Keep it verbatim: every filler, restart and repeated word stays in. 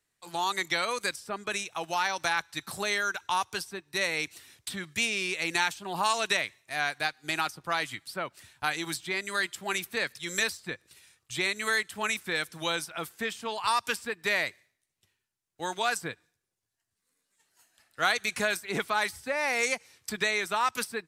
long ago that somebody a while back declared opposite day to be a national holiday. Uh, that may not surprise you. So uh, it was January twenty-fifth. You missed it. January twenty-fifth was official opposite day. Or was it? Right? Because if I say today is opposite